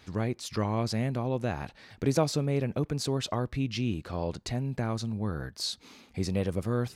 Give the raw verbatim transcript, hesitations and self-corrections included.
writes, draws, and all of that, but he's also made an open source R P G called ten thousand Words. He's a native of Earth,